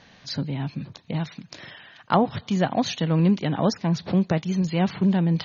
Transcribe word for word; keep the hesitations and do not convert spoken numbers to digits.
zu werfen. Auch diese Ausstellung nimmt ihren Ausgangspunkt bei diesem sehr fundamentalen